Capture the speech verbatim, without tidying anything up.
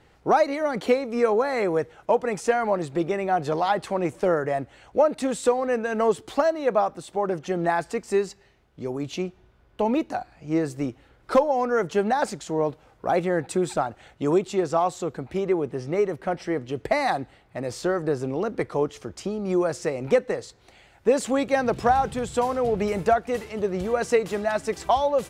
Right here on K V O A, with opening ceremonies beginning on July twenty-third. And one Tucsonan that knows plenty about the sport of gymnastics is Yoichi Tomita. He is the co-owner of Gymnastics World right here in Tucson. Yoichi has also competed with his native country of Japan and has served as an Olympic coach for Team U S A. And get this, this weekend the proud Tucsonan will be inducted into the U S A Gymnastics Hall of